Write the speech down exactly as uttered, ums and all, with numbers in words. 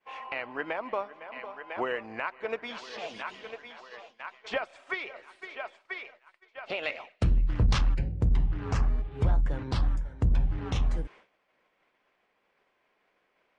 And remember, we're not gonna be sheep, just fierce, just fierce. Hey, Leo. Welcome to